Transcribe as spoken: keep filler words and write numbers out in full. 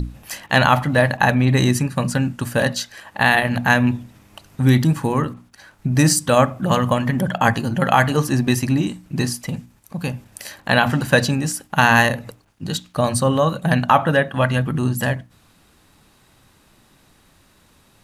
and after that I made a async function to fetch, and I'm waiting for this dot dollar content dot article. Dot articles is basically this thing, okay? And after the fetching this, I just console log, and after that what you have to do is that